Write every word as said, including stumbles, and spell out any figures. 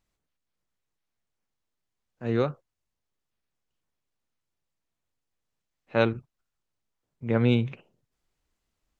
ايوه. حلو. جميل.